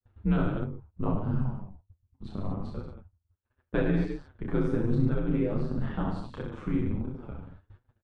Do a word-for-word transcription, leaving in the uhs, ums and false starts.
No, not now, was her answer. That is, because there was nobody else in the house to take freedom with her.